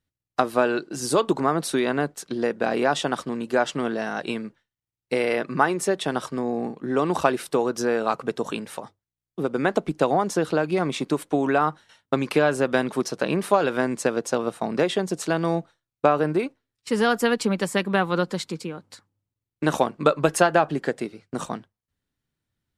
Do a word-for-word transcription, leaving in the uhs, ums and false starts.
אבל זו דוגמה מצוינת לבעיה שאנחנו ניגשנו אליה עם מיינדסט שאנחנו לא נוכל לפתור את זה רק בתוך אינפרה. ובאמת הפתרון צריך להגיע משיתוף פעולה, במקרה הזה בין קבוצת האינפרה לבין צוות סרבר פאונדיישנס אצלנו ב-אר אנד די. שזה הצוות שמתעסק בעבודות תשתיתיות. נכון, בצד האפליקטיבי, נכון.